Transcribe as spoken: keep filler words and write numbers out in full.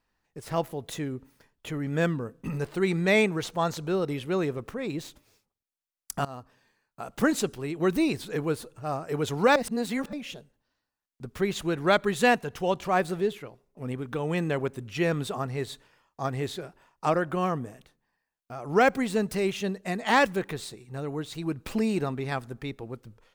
It's helpful to, to remember the three main responsibilities, really, of a priest, uh, uh, principally, were these. It was, uh, it was reconciliation. The priest would represent the twelve tribes of Israel when he would go in there with the gems on his, on his uh, outer garment. Uh, representation and advocacy. In other words, he would plead on behalf of the people with the